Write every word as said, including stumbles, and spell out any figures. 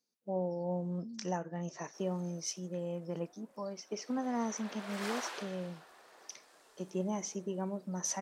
o mm, la organización en sí de- del equipo. Es, es una de las ingenierías que, que tiene así, digamos, más